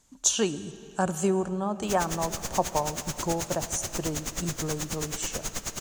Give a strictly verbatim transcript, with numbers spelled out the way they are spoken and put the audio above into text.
tri. Ar ddiwrnod i annog pobl i gofrestru i bleidleisio.